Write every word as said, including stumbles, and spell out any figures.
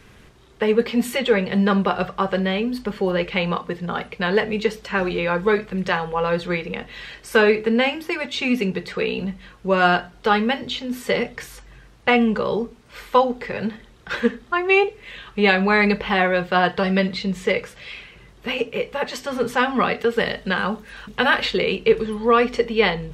They were considering a number of other names before they came up with Nike. Now let me just tell you, I wrote them down while I was reading it. So the names they were choosing between were Dimension six, Bengal, Falcon. I mean, yeah, I'm wearing a pair of uh, Dimension six. They, it, that just doesn't sound right, does it, now? And actually, it was right at the end